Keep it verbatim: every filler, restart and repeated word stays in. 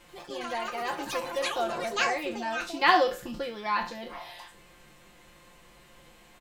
Ian Dad get up and take a good photo with her, even though she now looks completely ratchet.